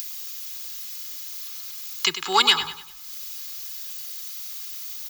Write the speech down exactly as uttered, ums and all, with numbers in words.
Ты понял?